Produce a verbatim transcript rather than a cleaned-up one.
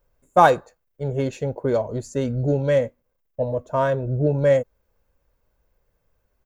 Fight in Haitian Creole. You say gourmet. One more time, gourmet.